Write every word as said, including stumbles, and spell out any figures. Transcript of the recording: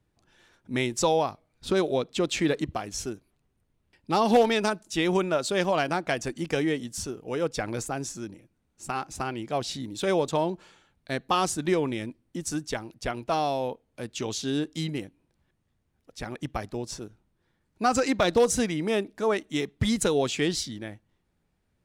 每周啊，所以我就去了一百次。然后后面他结婚了，所以后来他改成一个月一次，我又讲了三四年，三三年到四年，所以我从诶八十六年一直讲讲到诶九十一年，讲了一百多次。那这一百多次里面，各位也逼着我学习呢。